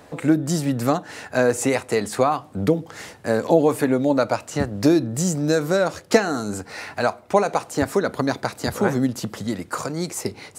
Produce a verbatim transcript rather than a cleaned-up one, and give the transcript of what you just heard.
Le dix-huit vingt, euh, c'est R T L Soir, dont euh, on refait le monde à partir de dix-neuf heures quinze. Alors, pour la partie info, la première partie info, ouais. vous multipliez les chroniques, c'est